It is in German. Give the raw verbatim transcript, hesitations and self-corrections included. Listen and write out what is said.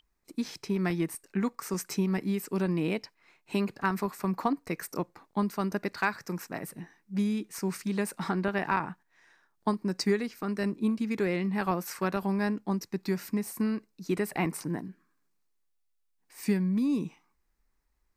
Ich-Thema jetzt Luxusthema ist oder nicht, hängt einfach vom Kontext ab und von der Betrachtungsweise, wie so vieles andere auch. Und natürlich von den individuellen Herausforderungen und Bedürfnissen jedes Einzelnen. Für mich